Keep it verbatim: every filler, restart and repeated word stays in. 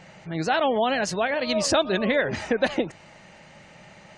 He goes, I don't want it. I said, well, I got to give you something. Here, thanks.